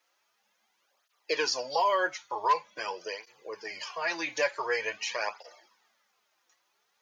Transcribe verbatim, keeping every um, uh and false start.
It is a large Baroque building with a highly decorated chapel.